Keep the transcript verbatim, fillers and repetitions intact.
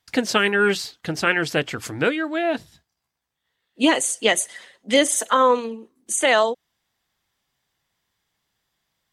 consigners, consigners that you're familiar with? Yes, yes. This um, sale